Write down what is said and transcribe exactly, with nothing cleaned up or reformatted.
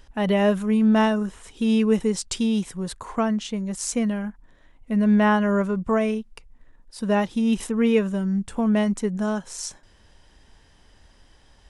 At every mouth he with his teeth was crunching a sinner in the manner of a brake, so that he three of them tormented thus.